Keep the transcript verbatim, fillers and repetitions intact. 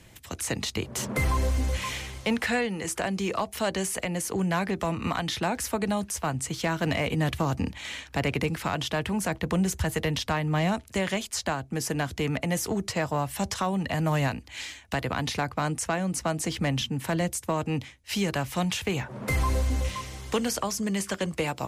Prozent steht. In Köln ist an die Opfer des N S U-Nagelbombenanschlags vor genau zwanzig Jahren erinnert worden. Bei der Gedenkveranstaltung sagte Bundespräsident Steinmeier, der Rechtsstaat müsse nach dem N S U-Terror Vertrauen erneuern. Bei dem Anschlag waren zweiundzwanzig Menschen verletzt worden, vier davon schwer. Bundesaußenministerin Baerbock